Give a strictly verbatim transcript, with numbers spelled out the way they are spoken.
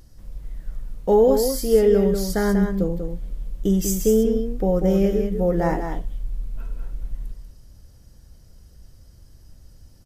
Oh cielo santo y sin poder volar.